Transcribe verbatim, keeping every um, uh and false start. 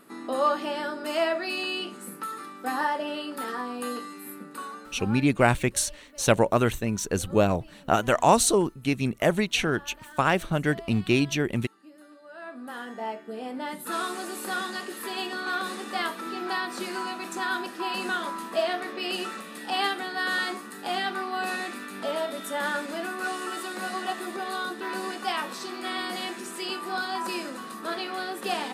Oh, Hail Marys, Friday nights. So media graphics, several other things as well. Uh, they're also giving every church five hundred Engager invitations. You were mine back when that song was a song I could sing along without thinking about you every time it came on. Every beat, every line, every word, every time. When a road was a road I could roll on through without wishing that empty seat was you. Money was gas.